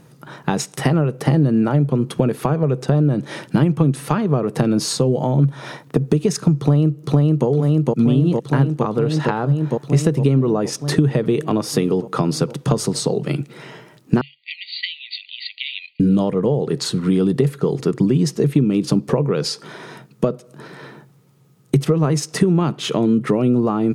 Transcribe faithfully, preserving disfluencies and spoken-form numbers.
as ten out of ten and nine point two five out of ten and nine point five out of ten and so on. The biggest complaint plain plain me and others have is that the game relies too heavy on a single concept puzzle solving. Now, not at all. It's really difficult, at least if you made some progress. But it relies too much on drawing lines